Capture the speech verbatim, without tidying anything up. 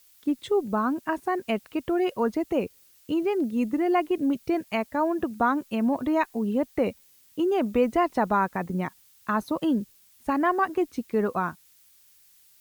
ᱠᱤᱪᱷᱩ ᱵᱟᱝ ᱟᱥᱟᱱ ᱮᱴᱠᱮᱴᱚᱬᱮ ᱚᱡᱮᱛᱮ ᱤᱧᱨᱮᱱ ᱜᱤᱫᱽᱨᱟᱹ ᱞᱟᱹᱜᱤᱫ ᱢᱤᱫᱴᱟᱝ ᱮᱠᱟᱣᱩᱱᱴ ᱵᱟᱝ ᱮᱢᱚᱜ ᱨᱮᱭᱟᱜ ᱩᱭᱦᱟᱹᱨᱛᱮ ᱤᱧᱮ ᱵᱮᱡᱟᱨ ᱪᱟᱵᱟ ᱟᱠᱟᱫᱤᱧᱟᱹ ᱾ ᱟᱥᱚᱜ ᱟᱹᱧ ᱥᱟᱱᱟᱢᱟᱜ ᱜᱮ ᱪᱤᱠᱟᱹᱲᱚᱜᱼᱟ ᱾